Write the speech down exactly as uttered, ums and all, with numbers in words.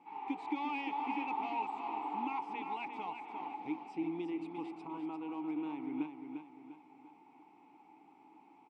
Good score here, he's in the post. Massive let-off. eighteen minutes plus time added on remain. remain, remain.